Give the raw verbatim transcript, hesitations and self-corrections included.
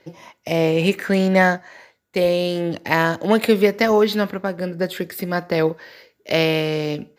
É, reclina, tem a uma que eu vi até hoje na propaganda da Trixie Mattel, eh,